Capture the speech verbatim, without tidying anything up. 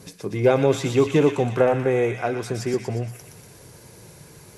Esto, digamos, si yo quiero comprarme algo sencillo como un